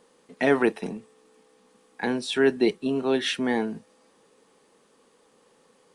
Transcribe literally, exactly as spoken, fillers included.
"Everything," answered the Englishman.